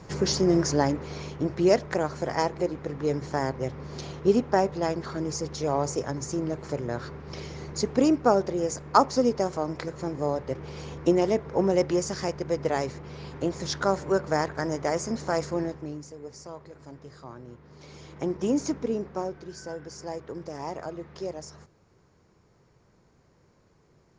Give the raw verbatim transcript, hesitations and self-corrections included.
voorsieningslyn en Beerdkrag vererger die probleem verder. Hierdie pyplyn gaan die situasie aansienlik verlig. Supreme Poultry is absoluut afhanklik van water en hulle, om hulle besigheid te bedryf en verskaf ook werk aan duisend vyfhonderd mense hoofsaaklik van Tigani. Indien Supreme Poultry sou besluit om te herallokeer as